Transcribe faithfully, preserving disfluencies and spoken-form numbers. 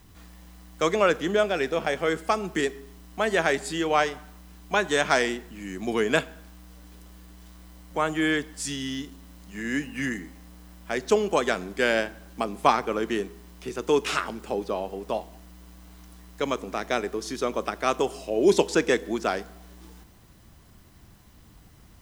究竟我哋點樣嘅嚟到係去分別乜嘢係智慧，乜嘢係愚昧呢？關於智與愚喺中國人嘅文化嘅裏邊，其實都探討咗好多。今日同大家嚟到思想個大家都好熟悉嘅古仔。